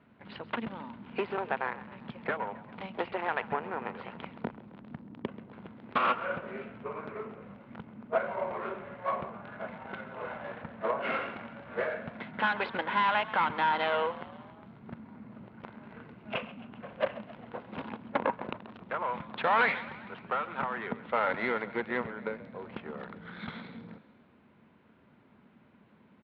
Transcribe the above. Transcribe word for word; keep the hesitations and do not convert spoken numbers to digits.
So put him on. He's on the line. Thank you. Hello. Thank Mister you. Halleck, one moment. Thank you. Congressman Halleck on nine oh. Hello. Charlie. Mister President, how are you? Fine. You in a good humor today? Oh, sure.